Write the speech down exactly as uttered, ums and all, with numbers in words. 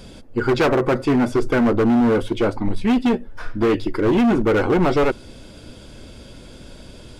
І хоча пропорційна система домінує в сучасному світі, деякі країни зберегли мажоритарну.